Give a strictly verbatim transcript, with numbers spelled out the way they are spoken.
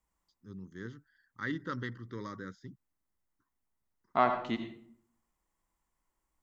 Eu não vejo. Aí também pro teu lado é assim? Aqui.